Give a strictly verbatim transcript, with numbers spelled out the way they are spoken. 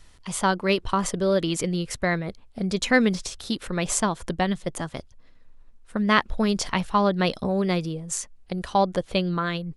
I saw great possibilities in the experiment and determined to keep for myself the benefits of it. From that point, I followed my own ideas and called the thing mine.